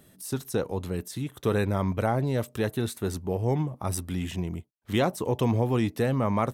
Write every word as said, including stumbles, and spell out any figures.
srdce od vecí, ktoré nám bránia v priateľstve s Bohom a s blížnymi. Viac o tom hovorí téma